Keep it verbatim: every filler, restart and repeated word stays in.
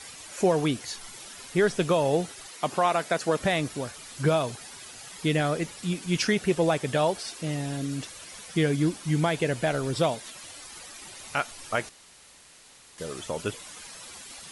four weeks. Here's the goal, a product that's worth paying for. Go. You know, it, you, you treat people like adults, and, you know, you, you might get a better result. I, I get a result. This